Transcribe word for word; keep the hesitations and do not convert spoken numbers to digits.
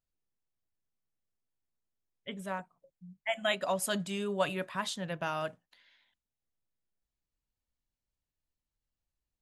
Exactly. And like also do what you're passionate about.